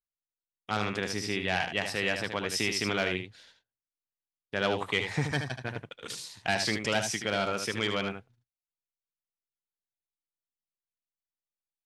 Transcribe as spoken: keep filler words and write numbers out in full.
Ah, no, mentira, sí, sí, ya, ya sé, ya sé cuál es. Sí, sí me la vi. Ya la busqué. Ah, es un clásico, la verdad, sí es muy buena.